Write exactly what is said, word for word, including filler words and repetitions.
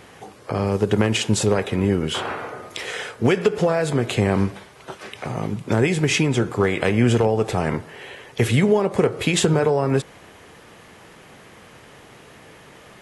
uh, the dimensions that I can use. With the PlasmaCam, um, now these machines are great. I use it all the time. If you want to put a piece of metal on this